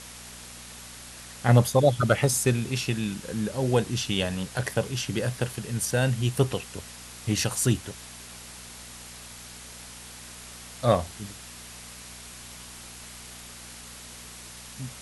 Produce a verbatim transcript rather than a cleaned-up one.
أنا بصراحة بحس الإشي ال- الأول إشي، يعني أكثر إشي بيأثر في الإنسان هي فطرته، هي شخصيته. آه